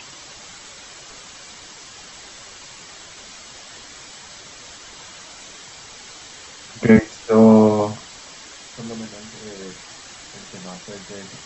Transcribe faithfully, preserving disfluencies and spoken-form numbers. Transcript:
Que he visto por lo menos eh, el tema pues, de